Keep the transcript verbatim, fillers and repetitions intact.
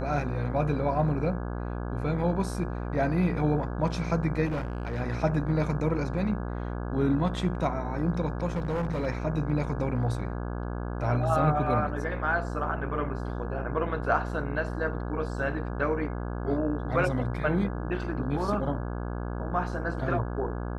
الاهلي يعني بعد اللي هو عمله ده. وفاهم هو بص، يعني ايه، هو ماتش الحد الجاي ده هي- هيحدد مين اللي هياخد الدوري الاسباني، والماتش بتاع يوم تلتاشر ده برضه اللي هيحدد مين اللي هياخد الدوري المصري بتاع الزمالك آه انا وبيراميدز. جاي معايا الصراحه ان بيراميدز تاخدها، يعني بيراميدز احسن الناس لعبت كوره السنه دي في الدوري، وخد انا بالك هم زملكاوي من دخلت ونفسي الكوره، بيراميدز. هم احسن ناس بتلعب ايوه كوره.